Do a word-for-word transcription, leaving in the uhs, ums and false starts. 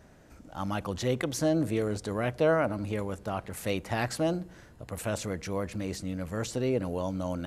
I'm Michael Jacobson, Vera's director, and I'm here with Doctor Faye Taxman, a professor at George Mason University and a well-known